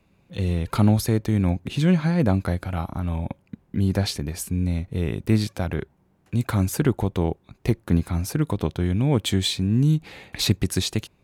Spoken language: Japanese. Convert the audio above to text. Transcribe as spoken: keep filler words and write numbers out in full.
えー、可能性というのを非常に早い段階からあの見出してですね、えー、デジタルに関すること、テックに関することというのを中心に執筆してき